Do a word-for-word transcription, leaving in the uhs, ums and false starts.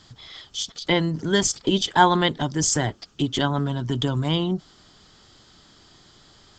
and list each element of the set, each element of the domain,